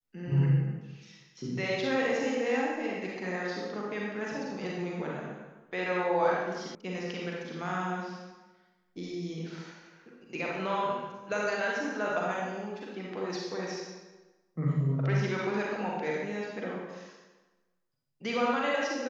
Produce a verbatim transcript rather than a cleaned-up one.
Mm, sí, de hecho, esa idea de, de crear su propia empresa es muy, es muy buena, pero al principio tienes que invertir más y, digamos, no, las ganancias las vas a ver mucho tiempo después. Al Ujú. principio puede ser como pérdidas, pero de igual manera siento